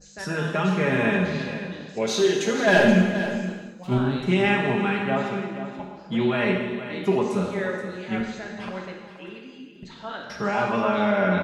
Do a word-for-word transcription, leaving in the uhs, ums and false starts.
是 Duncan， 我是 Truman。今天我们邀请一位作者 ，Traveler。